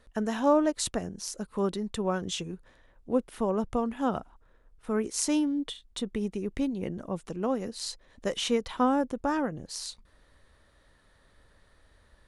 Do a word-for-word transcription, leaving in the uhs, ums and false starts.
and the whole expense, according to Anjou, would fall upon her, for it seemed to be the opinion of the lawyers that she had hired the Baroness.